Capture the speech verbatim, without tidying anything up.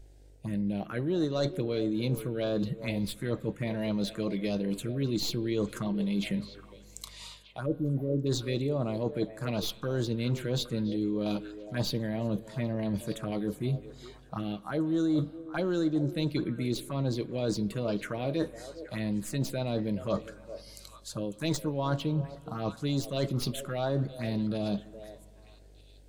And uh, I really like the way the infrared and spherical panoramas go together. It's a really surreal combination. I hope you enjoyed this video, and I hope it kind of spurs an interest into uh, messing around with panorama photography. Uh, I really, I really didn't think it would be as fun as it was until I tried it, and since then I've been hooked. So thanks for watching. Uh, please like and subscribe, and uh,